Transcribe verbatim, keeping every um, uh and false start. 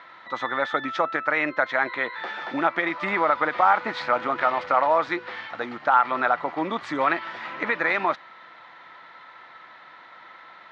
So che verso le diciotto e trenta c'è anche un aperitivo da quelle parti, ci sarà giù anche la nostra Rosy ad aiutarlo nella co-conduzione e vedremo.